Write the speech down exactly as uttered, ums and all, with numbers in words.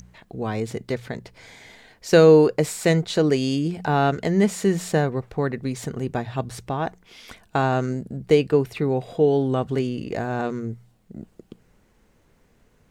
Why is it different? So essentially, um, and this is uh, reported recently by HubSpot, um, they go through a whole lovely um,